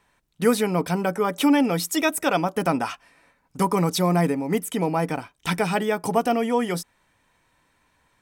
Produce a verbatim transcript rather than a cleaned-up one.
旅順の陥落は去年のしちがつから待ってたんだ。どこの町内でも三月も前から高張りや小旗の用意をし